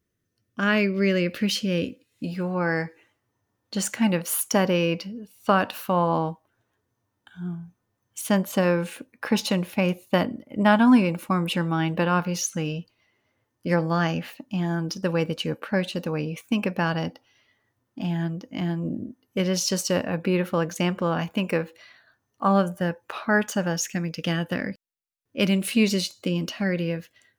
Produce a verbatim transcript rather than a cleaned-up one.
I really appreciate your just kind of studied, thoughtful um, sense of Christian faith that not only informs your mind, but obviously your life and the way that you approach it, the way you think about it. And and it is just a, a beautiful example, I think, of all of the parts of us coming together. It infuses the entirety of